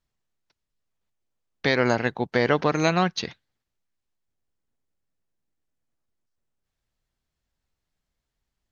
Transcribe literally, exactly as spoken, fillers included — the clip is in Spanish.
pero la recupero por la noche.